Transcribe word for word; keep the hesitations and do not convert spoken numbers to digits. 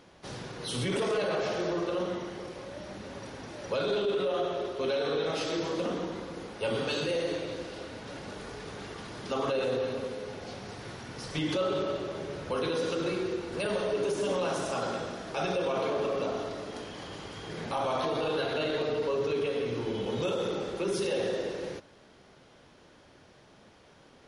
సుదీర్ఘమైన రాష్ట్రీయపడుతున్నాం, Valugula കൊലകളുടെ രാഷ്ട്രീയപ്പെടുത്തണം. M L A നമ്മുടെ speaker, political secretary, ഇങ്ങനെ വ്യത്യസ്തങ്ങളായ സ്ഥാനങ്ങൾ. അതിന്റെ വാക്യപത്രത്തില ആ വാക്യപത്രം രണ്ടായി പുറത്തു വയ്ക്കാൻ എനിക്ക് തോന്നുന്നു. ഒന്ന് തീർച്ചയായും